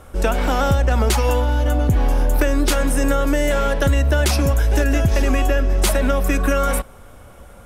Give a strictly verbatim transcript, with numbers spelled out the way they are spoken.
The hard I'ma go. Vengeance in my heart and it a show. Tell the enemy them send off your cross.